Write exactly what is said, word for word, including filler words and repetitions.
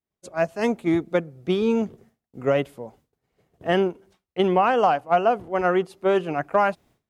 I thank you, but being grateful. And in my life, I love when I read Spurgeon, I cry